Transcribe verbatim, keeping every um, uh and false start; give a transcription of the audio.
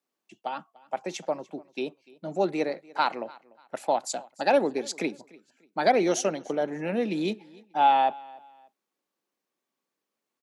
partecipano tutti, non vuol dire parlo per forza, magari vuol dire scrivo. Magari io sono in quella riunione lì, uh,